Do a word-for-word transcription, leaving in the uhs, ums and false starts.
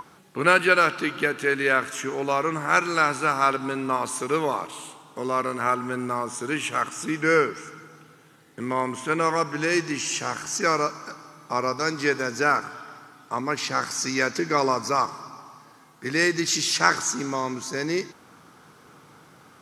Buna görə diqqət eləyək ki, onların hər ləhzə həlmin nasırı var. Onların həlmin nasırı şəxsi deyil. İmam Hüseyin ağa biləydi, şəxsi ara, aradan gedəcək, amma şəxsiyyəti qalacaq. Biləydi ki, şəxs İmam Hüseyini